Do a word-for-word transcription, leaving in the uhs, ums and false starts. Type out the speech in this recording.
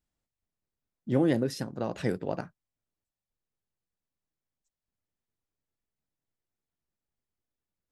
永远都想不到它有多大。